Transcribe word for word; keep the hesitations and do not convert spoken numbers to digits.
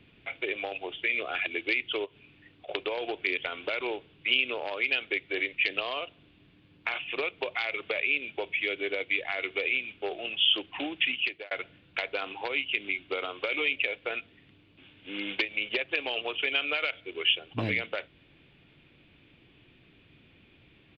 امام حسین و اهل بیت و خدا و پیغمبر و دین و آیین هم بگذاریم کنار، افراد با اربعین، با پیاده روی اربعین، با اون سکوتی که در قدم هایی که میگذارن، ولو این که اصلا به نیت امام حسین هم نرفته باشن، بگم